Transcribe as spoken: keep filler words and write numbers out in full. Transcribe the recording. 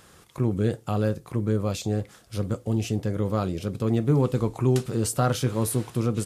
kluby, ale kluby właśnie, żeby oni się integrowali, żeby to nie było tego klub starszych osób, którzy by